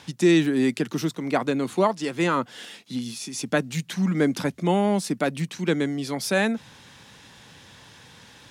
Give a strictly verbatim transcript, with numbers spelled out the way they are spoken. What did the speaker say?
citer quelque chose comme Garden of Words, il y avait un, il, c'est, c'est pas du tout le même traitement, c'est pas du tout la même mise en scène.